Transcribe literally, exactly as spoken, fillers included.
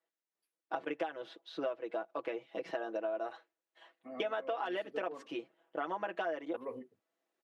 Africanos, Sudáfrica. Ok, excelente, la verdad. ¿Quién mató a Lev Trotsky? Ramón Mercader. Yo,